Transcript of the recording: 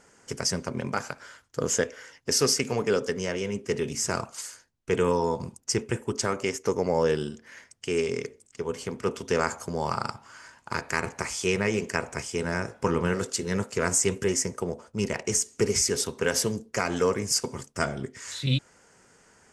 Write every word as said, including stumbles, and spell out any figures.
vegetación también baja. Entonces, eso sí como que lo tenía bien interiorizado. Pero siempre he escuchado que esto como del, que, que por ejemplo tú te vas como a, a Cartagena y en Cartagena, por lo menos los chilenos que van siempre dicen como, mira, es precioso, pero hace un calor insoportable. Sí,